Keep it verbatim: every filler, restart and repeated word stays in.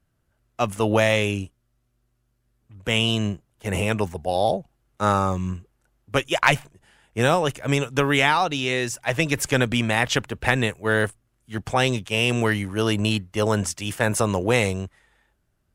of the way Bane can handle the ball. Um, but yeah, I, you know, like, I mean, the reality is I think it's going to be matchup dependent, where if you're playing a game where you really need Dillon's defense on the wing,